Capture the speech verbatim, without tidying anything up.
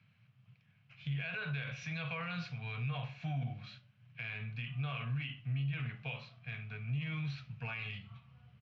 He added that Singaporeans were not fools and did not read media reports and the news blindly.